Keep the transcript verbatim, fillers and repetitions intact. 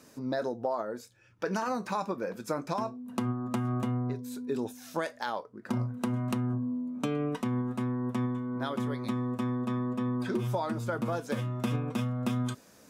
metal bars, but not on top of it. If it's on top, it's it'll fret out, we call it. Now it's ringing. Too far, it'll start buzzing.